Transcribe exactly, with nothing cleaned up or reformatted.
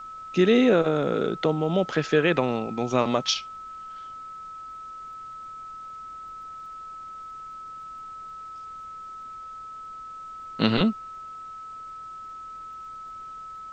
Quel est euh, ton moment préféré dans, dans un match? Mhm.